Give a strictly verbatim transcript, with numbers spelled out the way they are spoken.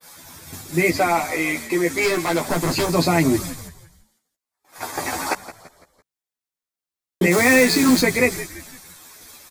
de esa eh, que me piden para los cuatrocientos años. Les voy a decir un secreto.